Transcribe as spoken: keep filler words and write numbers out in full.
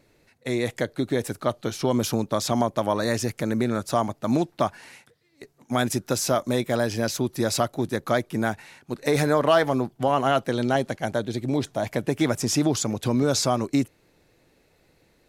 ei ehkä kykyetset katsoisi Suomen suuntaan samalla tavalla, jäisi ehkä ne miljoonat saamatta, mutta mainitsit tässä meikäläisinä sut ja sakut ja kaikki nämä, mutta eihän ne ole raivannut vaan ajatellen näitäkään, täytyisikin muistaa, ehkä tekivät siinä sivussa, mutta he on myös saanut itse